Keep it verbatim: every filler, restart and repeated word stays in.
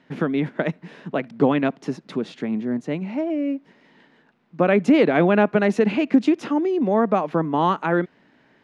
for me, right? Like going up to, to a stranger and saying, hey. But I did. I went up and I said, hey, could you tell me more about Vermont? I remember